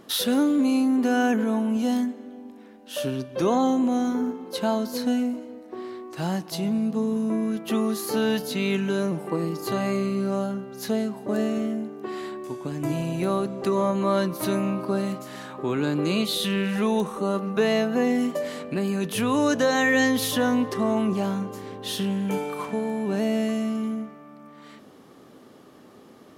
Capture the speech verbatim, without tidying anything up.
生命的容颜是多么憔悴，它禁不住四季轮回，罪恶摧毁。不管你有多么尊贵，无论你是如何卑微，没有主的人生同样是枯萎。